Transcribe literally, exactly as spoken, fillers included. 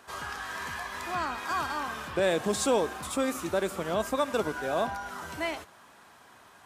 와, 아, 아. 네, 도쇼 초이스 이달의 소녀 소감 들어볼게요. 네.